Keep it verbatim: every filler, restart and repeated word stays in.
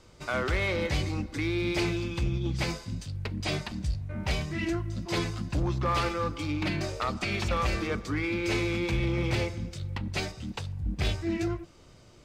a resting place. Who's gonna give a piece of their bread?